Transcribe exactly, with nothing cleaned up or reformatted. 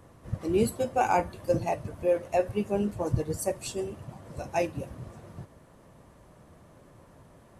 The newspaper article had prepared everyone for the reception of the idea.